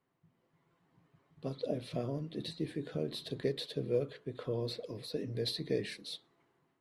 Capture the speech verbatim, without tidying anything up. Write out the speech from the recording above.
But I found it difficult to get to work because of the investigations.